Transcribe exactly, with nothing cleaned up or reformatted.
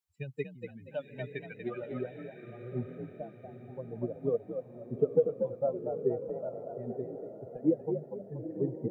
Gente que lamentablemente perdió la vida cuando murió. Y yo creo que responsable de esta gente estaría con